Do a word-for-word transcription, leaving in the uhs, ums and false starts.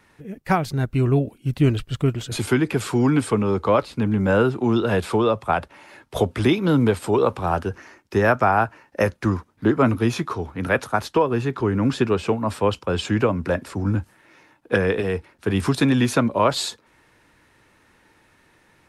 Carlsen er biolog i Dyrenes Beskyttelse. Selvfølgelig kan fuglene få noget godt, nemlig mad, ud af et foderbræt. Problemet med foderbrættet, det er bare, at du løber en risiko, en ret, ret stor risiko i nogle situationer for at sprede sygdomme blandt fuglene. Øh, øh, for det er fuldstændig ligesom os.